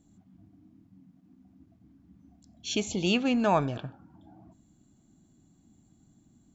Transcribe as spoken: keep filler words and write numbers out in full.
счастливый номер